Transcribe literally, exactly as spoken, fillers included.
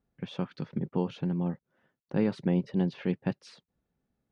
ar seacht of mí buailte na mbor, dá dheas mainteanans faoi pits.